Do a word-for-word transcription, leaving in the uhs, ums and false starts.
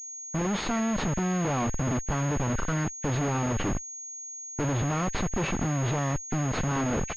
No signs of being well can be founded on current physiology. It is not sufficiently exact in its knowledge.